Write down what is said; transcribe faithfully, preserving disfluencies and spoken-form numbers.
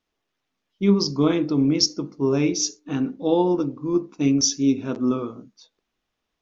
He was going to miss the place and all the good things he had learned.